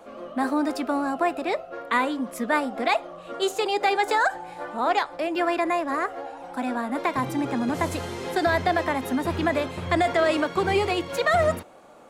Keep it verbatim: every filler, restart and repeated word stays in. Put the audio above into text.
魔法の呪文は覚えてる？アインツバイドライ。一緒に歌いましょう。ほら、遠慮はいらないわ。これはあなたが集めたものたち。その頭からつま先まで、あなたは今この世で一番